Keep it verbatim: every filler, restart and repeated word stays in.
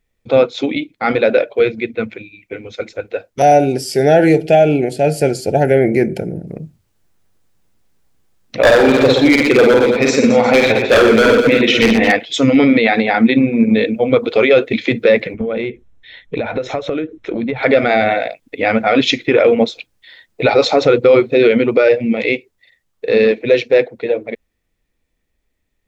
طه دسوقي عامل اداء كويس جدا في ال- في المسلسل ده. بقى السيناريو بتاع المسلسل الصراحة جامد جدا يعني. آه، والتصوير كده برضه تحس ان هو حاجه خفيفه قوي، ما بتملش منها يعني، تحس ان هم يعني عاملين ان هم بطريقه الفيدباك ان هو ايه، الاحداث حصلت ودي حاجه ما يعني ما اتعملتش كتير قوي مصر. الاحداث حصلت بقى ويبتدوا يعملوا بقى هم ايه، آه، فلاش باك وكده وحاجات